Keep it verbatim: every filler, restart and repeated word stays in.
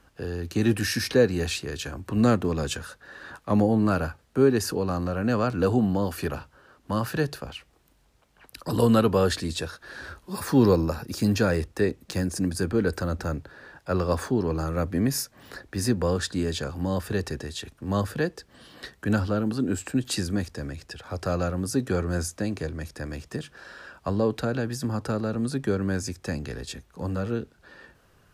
e, geri düşüşler yaşayacağım. Bunlar da olacak. Ama onlara, böylesi olanlara ne var? Lehum mağfira. Mağfiret var. Allah onları bağışlayacak. Gafur Allah. İkinci ayette kendisini bize böyle tanıtan El-Gafur olan Rabbimiz bizi bağışlayacak, mağfiret edecek. Mağfiret, günahlarımızın üstünü çizmek demektir. Hatalarımızı görmezden gelmek demektir. Allah-u Teala bizim hatalarımızı görmezlikten gelecek. Onları